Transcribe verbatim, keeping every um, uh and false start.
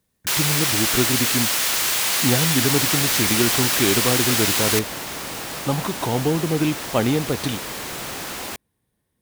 ചുറ്റുമുള്ള ഭൂപ്രകൃതിക്കും ഞാൻ വിലമതിക്കുന്ന ചെടികൾക്കും കേടുപാടുകൾ വരുത്താതെ നമുക്ക് കോമ്പൗണ്ട് മതിൽ പണിയാൻ പറ്റില്ല.